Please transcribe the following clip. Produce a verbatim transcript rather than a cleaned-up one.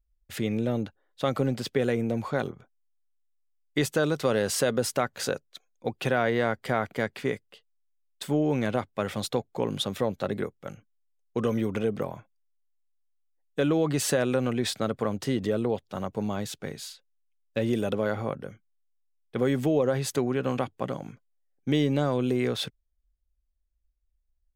i Finland, så han kunde inte spela in dem själv. Istället var det Sebbe Staxet och Kraja Kaka Kvek, två unga rappare från Stockholm som frontade gruppen. Och de gjorde det bra. Jag låg i cellen och lyssnade på de tidiga låtarna på MySpace. Jag gillade vad jag hörde. Det var ju våra historier de rappade om. Mina och Leos